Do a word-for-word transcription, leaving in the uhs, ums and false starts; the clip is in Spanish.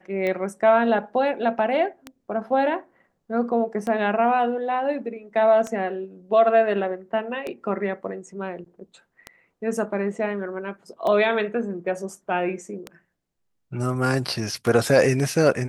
que rascaba la, pue- la pared por afuera, luego como que se agarraba de un lado y brincaba hacia el borde de la ventana y corría por encima del techo. Y desaparecía de mi hermana, pues obviamente se sentía asustadísima. No manches, pero o sea, en eso, en,